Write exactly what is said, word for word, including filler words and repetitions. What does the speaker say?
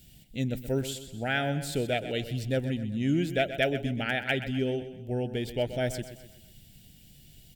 in the first round, so that way he's never even used. That that would be my ideal World Baseball Classic